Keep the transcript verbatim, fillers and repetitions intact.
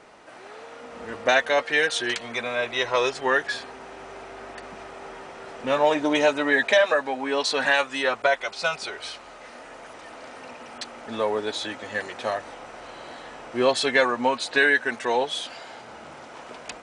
We're back up here so you can get an idea how this works. Not only do we have the rear camera, but we also have the uh, backup sensors. Let me lower this so you can hear me talk. We also got remote stereo controls.